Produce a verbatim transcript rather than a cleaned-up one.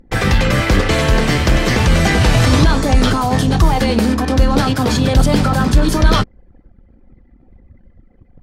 何点か大きな声で言うことではないかもしれませんが、団長いそな